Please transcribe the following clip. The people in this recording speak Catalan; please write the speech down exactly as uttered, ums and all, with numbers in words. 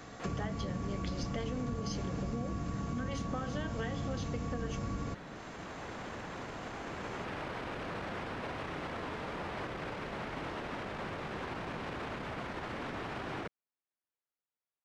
L'habitatge ni existeix un domicili comú, no disposa res respecte d'això.